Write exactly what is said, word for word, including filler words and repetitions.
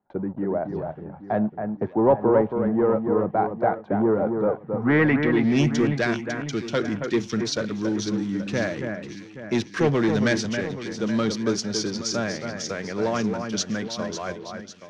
to the U S. And, and if we're operating in Europe, we're about to adapt to Europe. But really, do we need to adapt to a totally different set of rules in the U K is probably the messaging that most businesses are saying, saying alignment just makes our lives